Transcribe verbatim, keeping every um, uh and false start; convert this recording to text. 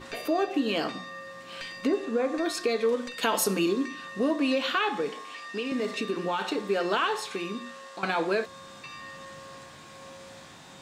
At four p m, this regular scheduled council meeting will be a hybrid, meaning that you can watch it via live stream on our website.